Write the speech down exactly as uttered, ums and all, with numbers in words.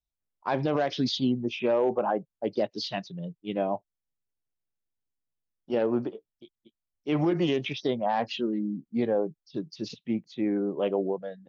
I've never actually seen the show, but I I get the sentiment, you know. Yeah, it would be it would be interesting actually, you know, to to speak to like a woman